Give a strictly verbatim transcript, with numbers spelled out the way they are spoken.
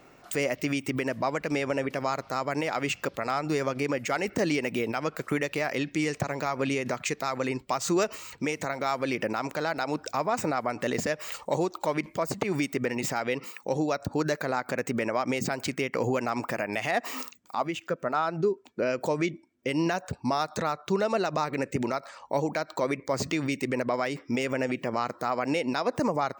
ඇතිවී තිබෙන බවට මේ වන විට වාර්තා වන්නේ. අවිෂ්ක ප්‍රනාන්දු ඒ වගේම ජනිත ලියනගේ නවක ක්‍රීඩකයා එල් පී එල් තරඟාවලියේ දක්ෂතාවලින් පසුව මේ තරඟාවලියට නම් කළා. නමුත් අවාසනාවන්ත ලෙස ඔහුත් කොවිඩ් පොසිටිව් වී තිබෙන නිසාවෙන් ඔහුවත් හුදකලා කර තිබෙනවා. මේ සංචිතයට ඔහුව නම් කර නැහැ. අවිෂ්ක ප්‍රනාන්දු කොවිඩ් එන්නත් මාත්‍රා තුනම ලබාගෙන තිබුණත් ඔහුටත් කොවිඩ් පොසිටිව් වී තිබෙන බවයි මේ වන විට වාර්තා වන්නේ. නවතම වාර්තා